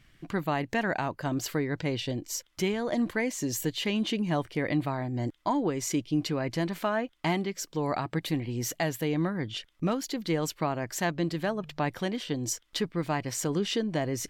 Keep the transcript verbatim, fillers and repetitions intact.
provide better outcomes for your patients. Dale embraces the changing healthcare environment, always seeking to identify and explore opportunities as they emerge. Most of Dale's products have been developed by clinicians to provide a solution that is